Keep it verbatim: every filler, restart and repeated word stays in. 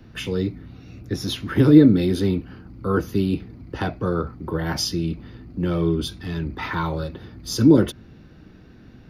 actually is this really amazing earthy, pepper, grassy nose and palate, similar to